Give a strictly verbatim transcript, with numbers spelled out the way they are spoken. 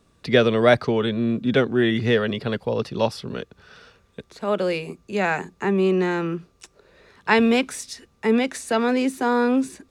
together on a record and you don't really hear any kind of quality loss from it. It's totally, yeah. I mean, um, I mixed I mixed some of these songs